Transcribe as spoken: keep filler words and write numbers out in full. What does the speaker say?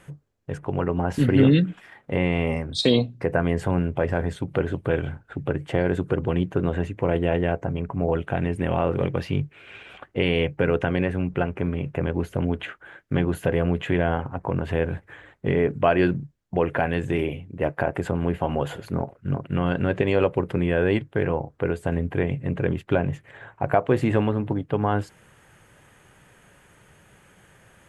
es como lo más frío, Ujú. eh, Sí. que también son paisajes súper, súper, súper chéveres, súper bonitos. No sé si por allá ya también como volcanes nevados o algo así, eh, pero también es un plan que me, que me gusta mucho. Me gustaría mucho ir a, a conocer eh, varios volcanes de, de acá que son muy famosos. No, no, no, no he tenido la oportunidad de ir, pero, pero están entre, entre mis planes. Acá pues sí somos un poquito más